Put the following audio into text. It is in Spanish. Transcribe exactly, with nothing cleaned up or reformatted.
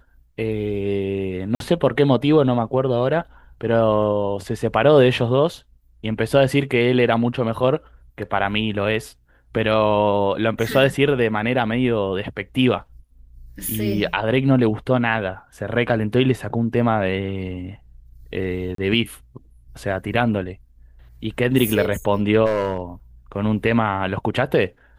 Eh, no sé por qué motivo, no me acuerdo ahora, pero se separó de ellos dos y empezó a decir que él era mucho mejor, que para mí lo es, pero lo empezó a decir de manera medio despectiva. Y Sí. a Drake no le gustó nada, se recalentó y le sacó un tema de, eh, de beef, o sea, tirándole. Y Kendrick le Sí, sí. respondió con un tema, ¿lo escuchaste?